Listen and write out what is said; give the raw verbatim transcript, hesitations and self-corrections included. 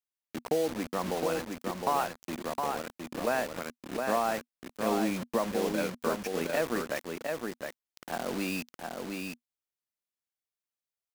cold, we grumble when it's grumble hot, we grumble when it's wet, when it's dry. So we grumble about virtually everything. Everything. Uh, we uh, we